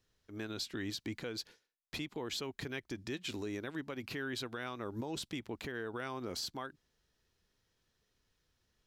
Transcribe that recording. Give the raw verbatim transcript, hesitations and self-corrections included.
ministries, because people are so connected digitally, and everybody carries around, or most people carry around a smart